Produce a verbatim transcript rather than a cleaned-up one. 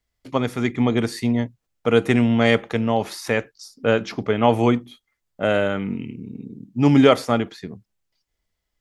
podem fazer aqui uma gracinha para terem uma época nove sete, uh, desculpem, nove oito, um, no melhor cenário possível.